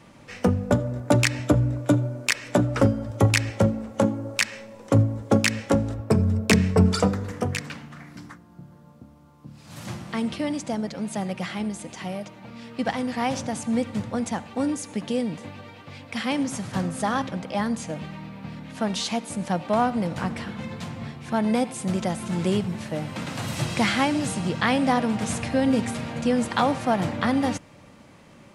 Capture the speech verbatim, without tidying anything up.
Ein König, der mit uns seine Geheimnisse teilt, über ein Reich, das mitten unter uns beginnt. Geheimnisse von Saat und Ernte, von Schätzen verborgen im Acker, von Netzen, die das Leben füllen. Geheimnisse, die Einladung des Königs, die uns auffordern, anders